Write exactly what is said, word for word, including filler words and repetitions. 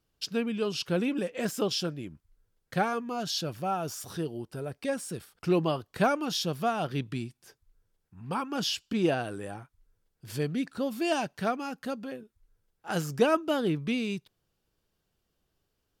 שני מיליון שקלים לעשר שנים. כמה שווה הסחירות על הכסף? כלומר, כמה שווה הריבית? מה משפיע עליה? ומי קובע כמה אקבל? אז גם בריבית